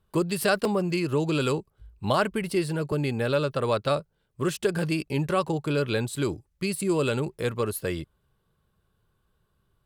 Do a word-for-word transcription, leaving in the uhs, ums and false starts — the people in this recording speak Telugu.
కొద్ది శాతం మంది రోగులలో, మార్పిడి చేసిన కొన్ని నెలల తర్వాత పృష్ఠగది ఇంట్రాకోక్యులర్ లెన్స్లు పీసీఓలను ఏర్పరుస్తాయి.